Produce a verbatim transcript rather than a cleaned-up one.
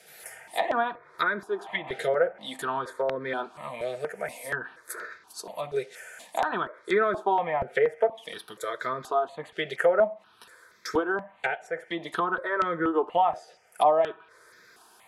Anyway, I'm Six Feet Dakota. You can always follow me on, oh, well, look at my hair. It's so ugly. Anyway, you can always follow me on Facebook, facebook.com slash Six Feet Dakota, Twitter, at Six Feet Dakota, and on Google Plus. All right.